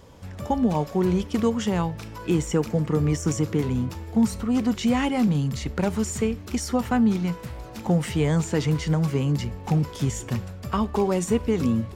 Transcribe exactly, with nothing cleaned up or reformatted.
como álcool líquido ou gel. Esse é o Compromisso Zeppelin, construído diariamente para você e sua família. Confiança a gente não vende, conquista. Álcool é Zeppelin.